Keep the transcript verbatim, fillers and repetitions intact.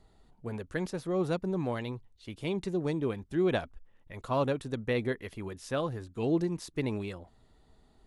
When the princess rose up in the morning, she came to the window and threw it up, and called out to the beggar if he would sell his golden spinning wheel.